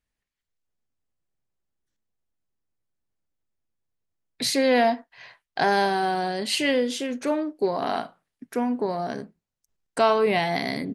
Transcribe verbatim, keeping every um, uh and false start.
是，呃，是是中国中国高原